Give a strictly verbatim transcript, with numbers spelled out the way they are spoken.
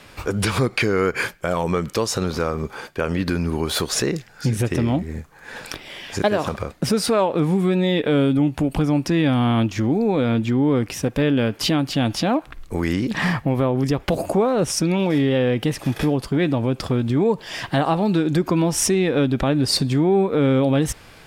Donc, euh, bah, en même temps, ça nous a permis de nous ressourcer. Exactement. C'était... C'était Alors, sympa. Ce soir, vous venez euh, donc pour présenter un duo, un duo euh, qui s'appelle Tiens, Tiens, Tiens. Oui. On va vous dire pourquoi ce nom et euh, qu'est-ce qu'on peut retrouver dans votre duo. Alors, avant de, de commencer euh, de parler de ce duo, euh, on va laisser